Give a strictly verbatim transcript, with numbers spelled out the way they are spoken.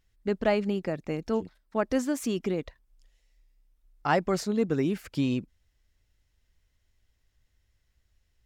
Deprive नहीं करते. तो what is the secret? I personally believe कि